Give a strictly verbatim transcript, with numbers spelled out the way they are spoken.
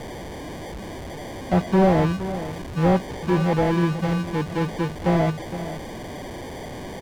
After all, what he had always wanted was this car.